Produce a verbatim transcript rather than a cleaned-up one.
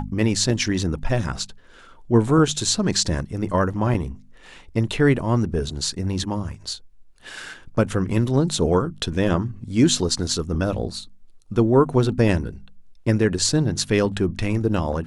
many centuries in the past, were versed to some extent in the art of mining and carried on the business in these mines. But from indolence or, to them, uselessness of the metals, the work was abandoned, and their descendants failed to obtain the knowledge